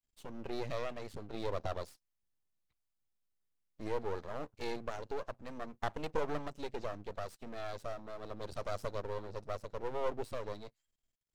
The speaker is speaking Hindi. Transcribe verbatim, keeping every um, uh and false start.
सुन रही है या नहीं सुन रही है बता, बस ये बोल रहा हूँ। एक बार तो अपने मन, अपनी प्रॉब्लम मत लेके जाओ उनके पास कि मैं ऐसा, मैं मतलब मेरे साथ ऐसा कर रहे हो, मेरे साथ वैसा कर रहे हो, वो और गुस्सा हो जाएंगे।